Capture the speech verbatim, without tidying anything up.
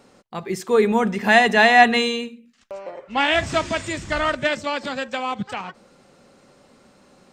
अब इसको इमोट दिखाया जाए या नहीं? मैं एक सौ पच्चीस करोड़ देशवासियों से जवाब चाहता